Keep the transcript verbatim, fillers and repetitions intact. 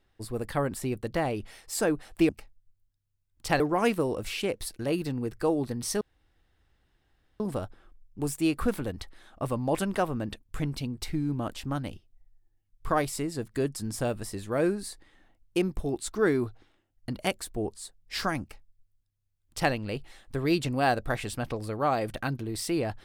were the currency of the day, so the arrival of ships laden with gold and silver was the equivalent of a modern government printing too much money. Prices of goods and services rose, imports grew, and exports shrank. Tellingly, the region where the precious metals arrived, Andalusia,